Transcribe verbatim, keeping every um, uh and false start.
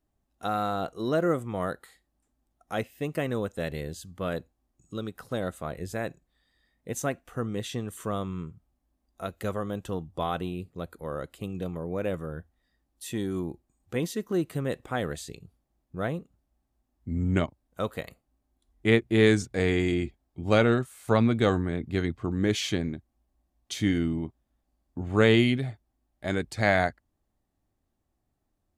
Uh, letter of marque. I think I know what that is, but let me clarify. Is that, it's like permission from a governmental body, like, or a kingdom or whatever, to basically commit piracy, right? No. Okay. It is a letter from the government giving permission to raid and attack